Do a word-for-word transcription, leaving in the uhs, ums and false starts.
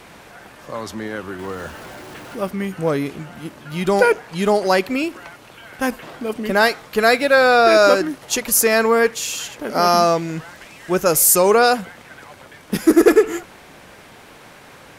Follows me everywhere. Love me. What? You, you, you don't Dad. you don't like me? Dad, love me. Can I can I get a Dad, chicken sandwich Dad, um with a soda?